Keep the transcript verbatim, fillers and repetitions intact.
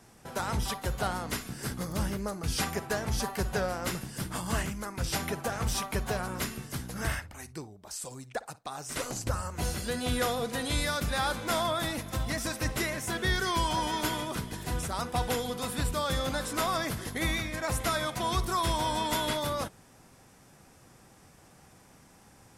קדם שקדם, אוי מאמה שקדם שקדם, אוי מאמה שקדם שקדם. Пройду босой да по звездам. Для нее, для нее, для одной я шесть детей соберу. Сам побуду звездою ночной и растаю поутру.